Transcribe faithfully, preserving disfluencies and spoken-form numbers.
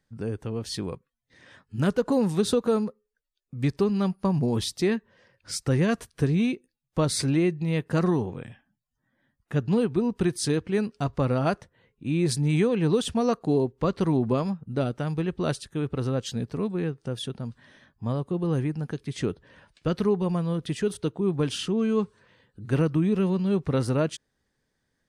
до этого всего. На таком высоком бетонном помосте стоят три последние коровы. К одной был прицеплен аппарат, и из нее лилось молоко по трубам. Да, там были пластиковые прозрачные трубы, это все там, молоко было видно, как течет. По трубам оно течет в такую большую градуированную прозрачную